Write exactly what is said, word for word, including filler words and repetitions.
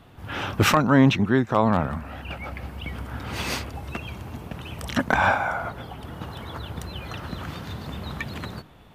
the Front Range in Greeley, Colorado.